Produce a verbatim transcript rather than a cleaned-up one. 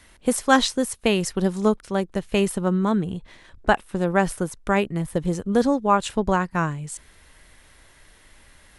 His fleshless face would have looked like the face of a mummy, but for the restless brightness of his little watchful black eyes.